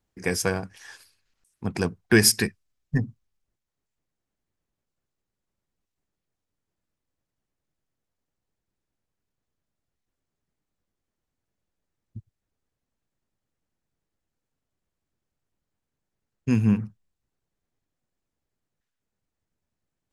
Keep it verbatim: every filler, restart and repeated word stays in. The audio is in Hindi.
कैसा मतलब ट्विस्ट। हम्म।